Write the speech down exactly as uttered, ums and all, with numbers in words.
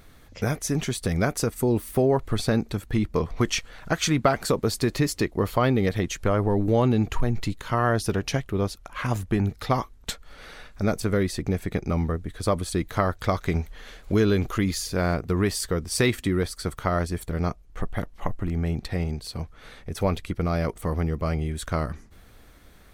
That's interesting. That's a full four percent of people, which actually backs up a statistic we're finding at H P I where one in twenty cars that are checked with us have been clocked. And that's a very significant number because obviously car clocking will increase uh, the risk or the safety risks of cars if they're not pro- properly maintained. So it's one to keep an eye out for when you're buying a used car.